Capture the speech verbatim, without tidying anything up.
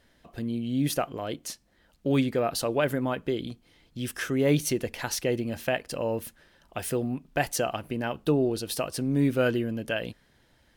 and you use that light, or you go outside, whatever it might be, you've created a cascading effect of, I feel better, I've been outdoors, I've started to move earlier in the day.